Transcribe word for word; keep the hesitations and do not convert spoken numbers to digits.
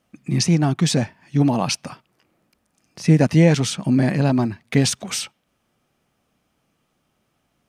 niin siinä on kyse Jumalasta. Siitä, että Jeesus on meidän elämän keskus.